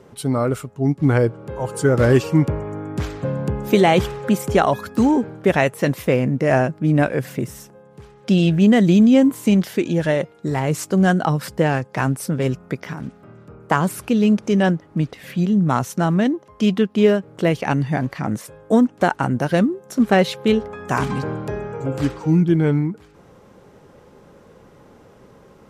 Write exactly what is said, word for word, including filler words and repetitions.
emotionale Verbundenheit auch zu erreichen. Vielleicht bist ja auch du bereits ein Fan der Wiener Öffis. Die Wiener Linien sind für ihre Leistungen auf der ganzen Welt bekannt. Das gelingt ihnen mit vielen Maßnahmen, die du dir gleich anhören kannst. Unter anderem zum Beispiel damit. Wo wir Kundinnen